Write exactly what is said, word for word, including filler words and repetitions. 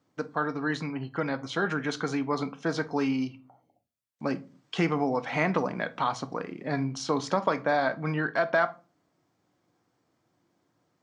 that part of the reason he couldn't have the surgery just because he wasn't physically like capable of handling it possibly. And so stuff like that, when you're at that